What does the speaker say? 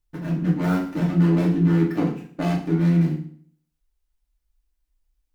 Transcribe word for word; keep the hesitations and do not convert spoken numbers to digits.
And Nebraska under legendary coach Bob Devaney.